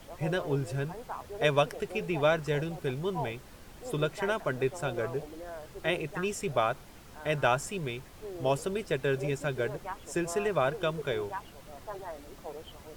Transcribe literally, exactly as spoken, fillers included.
हिन उलझन ऐं वक्त की दीवार जहिड़ियुनि फ़िल्मुनि में सुलक्षणा पंडित सां गॾु ऐं इतनी सी बात ऐं दासी में मौसमी चटर्जीअ सां गॾु सिलसिलेवार कमु कयो।